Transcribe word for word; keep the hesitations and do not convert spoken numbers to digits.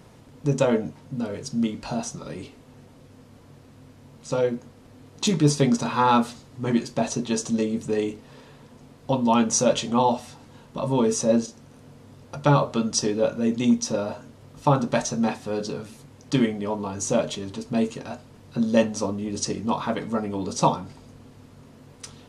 they don't know it's me personally. So, dubious things to have. Maybe it's better just to leave the online searching off. But I've always said about Ubuntu that they need to find a better method of doing the online searches. Just make it a, a lens on Unity, not have it running all the time.